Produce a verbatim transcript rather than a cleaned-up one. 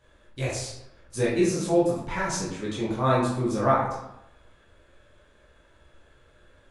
Yes, there is a sort of passage which inclines to the right.